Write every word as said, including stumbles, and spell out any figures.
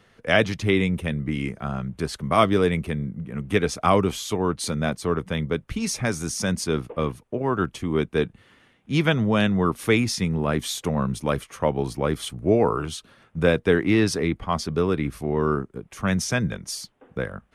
agitating, can be um, discombobulating, can you know get us out of sorts and that sort of thing. But peace has this sense of of order to it that even when we're facing life storms, life troubles, life's wars, that there is a possibility for transcendence there.